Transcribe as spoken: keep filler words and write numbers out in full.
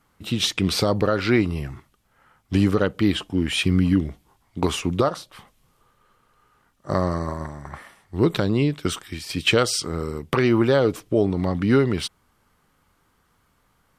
политическим соображениям в европейскую семью государств, вот они, так сказать, сейчас проявляют в полном объеме